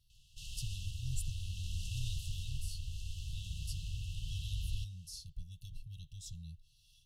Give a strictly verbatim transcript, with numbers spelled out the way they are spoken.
Επειδή κάποιοι με ρωτούσαν